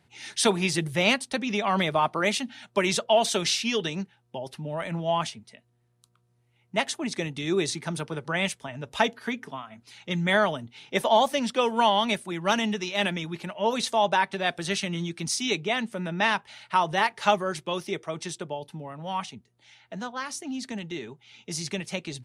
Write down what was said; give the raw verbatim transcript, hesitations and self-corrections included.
So he's advanced to be the Army of Operation, but he's also shielding Baltimore and Washington. Next, what he's going to do is he comes up with a branch plan, the Pipe Creek Line in Maryland. If all things go wrong, if we run into the enemy, we can always fall back to that position. And you can see again from the map how that covers both the approaches to Baltimore and Washington. And the last thing he's going to do is he's going to take his